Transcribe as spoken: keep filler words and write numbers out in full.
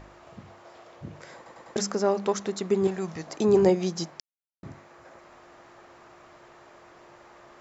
Рассказала то, что тебя не любит и ненавидит.